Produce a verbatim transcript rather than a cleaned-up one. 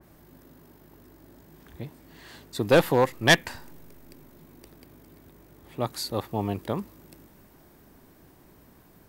Okay. So, therefore, net flux of momentum